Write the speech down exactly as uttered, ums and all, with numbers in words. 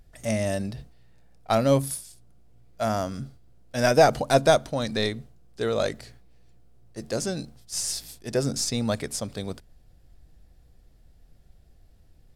and I don't know if, um, and at that point, at that point, they they were like, it doesn't it doesn't seem like it's something with